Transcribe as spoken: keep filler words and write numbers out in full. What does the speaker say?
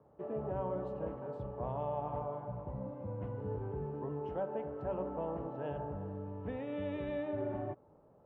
Sleeping hours take us far from traffic, telephones, and fear.